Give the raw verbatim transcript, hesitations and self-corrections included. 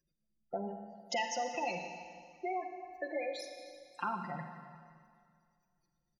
Uh, that's okay. Yeah, who cares? I don't care.